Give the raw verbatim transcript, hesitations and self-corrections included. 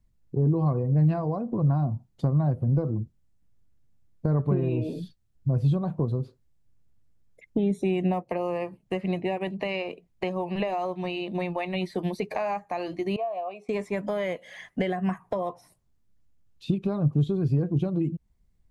Él los había engañado o algo, nada, salen a defenderlo. Pero Sí, pues, así son las cosas. sí, sí, no, pero de- definitivamente dejó un legado muy, muy bueno y su música hasta el día de hoy sigue siendo de, de las más tops. Sí, claro, incluso se sigue escuchando.